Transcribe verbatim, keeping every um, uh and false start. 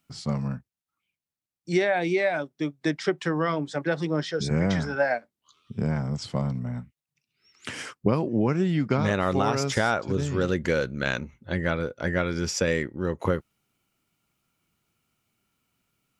this summer. Yeah, yeah. The the trip to Rome. So I'm definitely going to show some yeah. pictures of that. Yeah, that's fun, man. Well, what do you got? Man, our last chat today? was really good, man. I gotta I gotta just say real quick.